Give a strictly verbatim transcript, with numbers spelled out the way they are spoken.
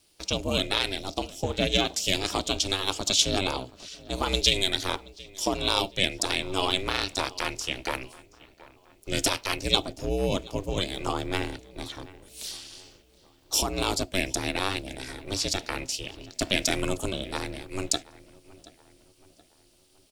จนผู้อื่นได้เนี่ยเราต้องพูดเยอะๆเถียงให้เขาจนชนะแล้วเขาจะเชื่อเราในความเป็นจริงเนี่ยนะครับคนเราเปลี่ยนใจน้อยมากจากการเถียงกันหรือจากการที่เราไปพูดพูดพูดอย่างน้อยมากนะครับคนเราจะเปลี่ยนใจได้เนี่ยนะฮะไม่ใช่จากการเถียงจะเปลี่ยนใจมนุษย์คนอื่นได้เนี่ยมันจะ